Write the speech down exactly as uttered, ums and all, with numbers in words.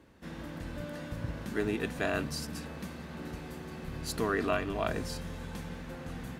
really advanced storyline-wise.